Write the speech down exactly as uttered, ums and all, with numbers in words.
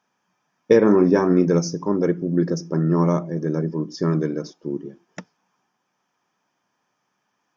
Erano gli anni della Seconda Repubblica Spagnola e della rivoluzione delle Asturie.